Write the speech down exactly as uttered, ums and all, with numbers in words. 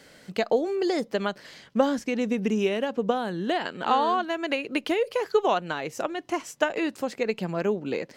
om lite, man, vad ska det vibrera på ballen? Mm. Ja, nej, men det, det kan ju kanske vara nice. Ja, men testa, utforska, det kan vara roligt.